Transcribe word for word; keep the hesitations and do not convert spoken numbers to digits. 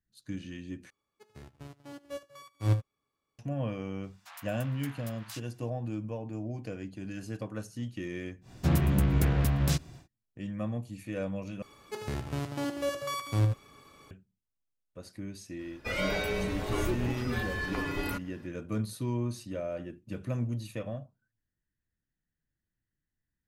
ce que j'ai j'ai pu. Franchement, il n'y a rien de mieux qu'un petit restaurant de bord de route avec des assiettes en plastique et, et une maman qui fait à manger dans... Parce que c'est épicé, il y a de la bonne sauce, il y a, il y a, il y a plein de goûts différents.